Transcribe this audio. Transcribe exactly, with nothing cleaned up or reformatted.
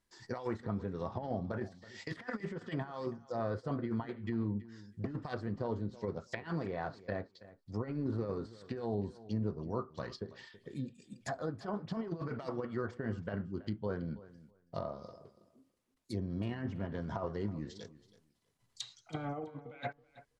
it always comes into the home. But it's it's kind of interesting how uh, somebody who might do do positive intelligence for the family aspect brings those skills into the workplace. Uh, tell, tell me a little bit about what your experience has been with people in uh, in management and how they've used it. Uh, we'll go back